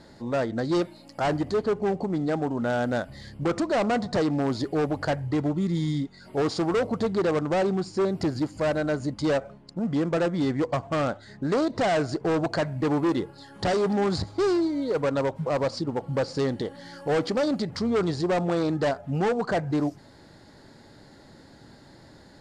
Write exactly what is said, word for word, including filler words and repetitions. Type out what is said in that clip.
wallahi naye kanjiteeke ku nkumi nnya mu lunaana bwe tugamba nti tayimuzi obukadde bubiri osobole okutegeera bano baali mu ssente zifaanana zitya byembalabye ebyo aha letters obukadde bubiri tayimuzi abana abasiru bakuba ssente okimanyi nti trillioni ziba mwenda mu obukadde